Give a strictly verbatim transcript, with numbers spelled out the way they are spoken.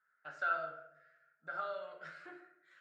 Uh, so the whole